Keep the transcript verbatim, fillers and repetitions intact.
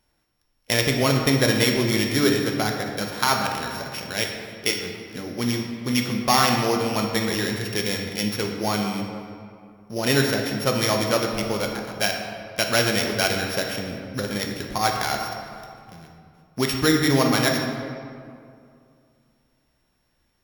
And I think one of the things that enables you to do it is the fact that it does have that intersection, right? It, you know, when you when you combine more than one thing that you're interested in into one one intersection, suddenly all these other people that that that resonate with that intersection resonate with your podcast. Which brings me to one of my next